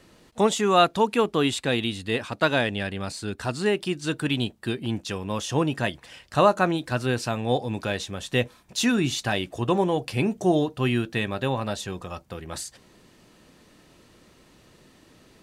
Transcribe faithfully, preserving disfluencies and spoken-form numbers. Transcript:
今週は東京都医師会理事で幡ヶ谷にあります和江キッズクリニック院長の小児科医川上和江さんをお迎えしまして、注意したい子どもの健康というテーマでお話を伺っております。